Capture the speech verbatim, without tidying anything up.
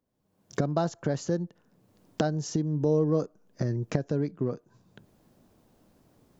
Gambas Crescent, Tan Sim Boh Road and Caterick Road.